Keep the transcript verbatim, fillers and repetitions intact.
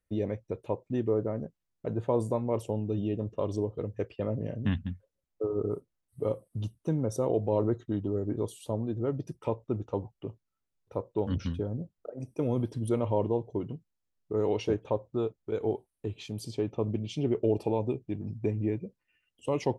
yemekte tatlıyı böyle hani hadi fazladan varsa onu da yiyelim tarzı bakarım. Hep yemem yani. Hı hı. Ee, ve gittim mesela o barbekülüydü böyle biraz susamlıydı ve bir tık tatlı bir tavuktu. Tatlı Hı hı. olmuştu yani. Ben gittim onu bir tık üzerine hardal koydum. Böyle o şey tatlı ve o ekşimsi şey tadı birleşince bir ortaladı birbirini dengeledi. Sonra çok